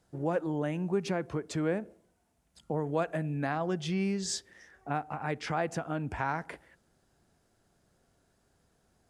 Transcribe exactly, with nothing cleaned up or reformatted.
what language I put to it or what analogies uh, I try to unpack,